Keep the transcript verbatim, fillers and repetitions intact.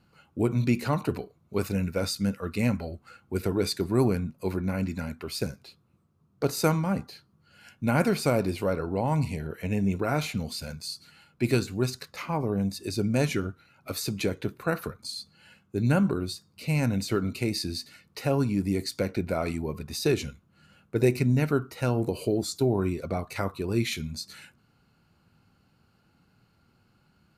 wouldn't be comfortable with an investment or gamble with a risk of ruin over ninety-nine percent. But some might. Neither side is right or wrong here in any rational sense, because risk tolerance is a measure of subjective preference. The numbers can, in certain cases, tell you the expected value of a decision, but they can never tell the whole story about calculations